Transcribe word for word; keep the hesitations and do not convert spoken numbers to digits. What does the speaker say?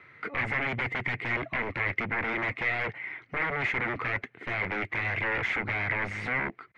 A zenei betéteken Antal Tibor énekel, mai műsorunkat felvételről sugározzuk.